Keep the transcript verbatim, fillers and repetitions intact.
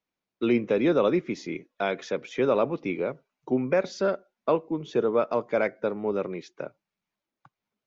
L'interior de l'edifici, a excepció de la botiga, conversa el conserva el caràcter modernista.